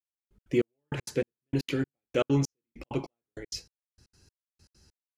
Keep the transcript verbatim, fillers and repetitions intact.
The award has been administered by Dublin City Public Libraries.